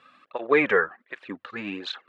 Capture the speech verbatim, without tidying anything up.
A waiter, if you please.